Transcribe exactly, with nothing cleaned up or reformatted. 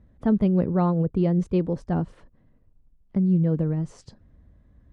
Something went wrong with the unstable stuff, and you know the rest.